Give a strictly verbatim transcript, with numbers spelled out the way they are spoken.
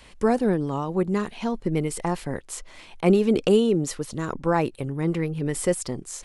brother-in-law would not help him in his efforts, and even Ames was not bright in rendering him assistance.